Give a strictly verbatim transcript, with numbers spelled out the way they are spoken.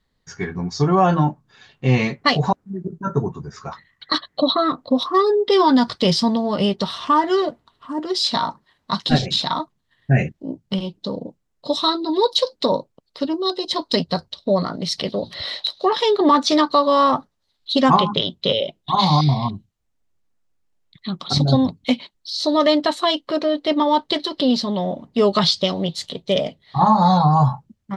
ですけれども、それはあの、えー、はい。湖畔でだってことですか？あ、湖畔、湖畔ではなくて、その、えっと、春、春車、秋はい。車、はい。えっと、湖畔のもうちょっと、車でちょっと行った方なんですけど、そこら辺が街中が開けあていて、あ、ああ、あなんかあ、あ、なるほど。そこの、え、そのレンタサイクルで回ってる時にその洋菓子店を見つけて、ああ、ああ、